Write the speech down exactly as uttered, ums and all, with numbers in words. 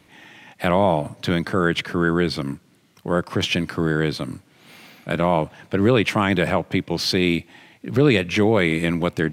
at all to encourage careerism or a Christian careerism at all, but really trying to help people see really a joy in what they're